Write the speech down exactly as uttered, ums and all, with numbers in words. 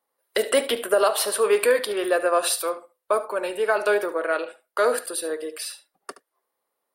Et tekitada lapses huvi köögiviljade vastu, paku neid igal toidu korral, ka õhtusöögiks.